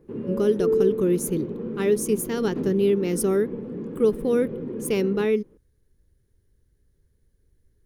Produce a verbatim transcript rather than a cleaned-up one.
জংগল দখল কৰিছিল আৰু চিছাৱাটনীৰ মেজৰ ক্ৰফৰ্ড চেম্বাৰলেনে